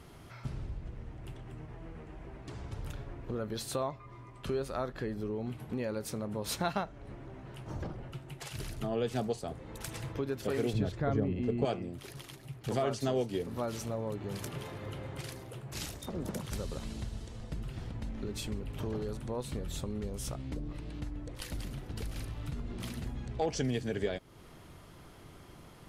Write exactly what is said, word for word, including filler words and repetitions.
Dobra, wiesz co? Tu jest arcade room. Nie, lecę na bossa. No, leć na bossa. Pójdę twoimi ścieżkami i... Dokładnie. Walcz z nałogiem. Walcz z nałogiem. Dobra. Lecimy. Tu jest boss, nie, to są mięsa. Oczy mnie wnerwiają.